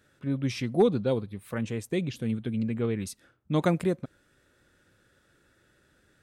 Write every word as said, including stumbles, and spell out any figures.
предыдущие годы, да, вот эти франчайз-теги, что они в итоге не договорились. Но конкретно